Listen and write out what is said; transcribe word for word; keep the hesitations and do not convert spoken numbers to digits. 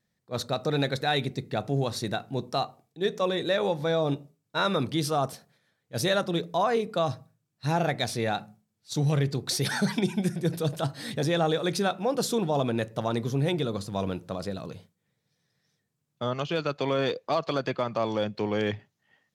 koska todennäköisesti äikin tykkää puhua siitä, mutta nyt oli Leuvonveon M M-kisat ja siellä tuli aika härkäisiä suorituksia. Ja siellä oli, oliko siellä monta sun valmennettavaa, niin kuin sun henkilökohtaista valmennettavaa siellä oli? No sieltä tuli Atletikan talliin tuli